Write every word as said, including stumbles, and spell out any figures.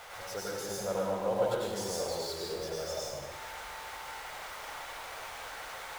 Você acrescentará uma nova dimensão à sua experiência nessa.